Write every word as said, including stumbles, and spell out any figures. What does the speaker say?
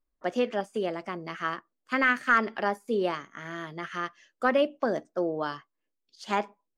ประเทศรัสเซียแล้วกันนะคะธนาคารรัสเซียอ่านะคะก็ได้เปิดตัวแชท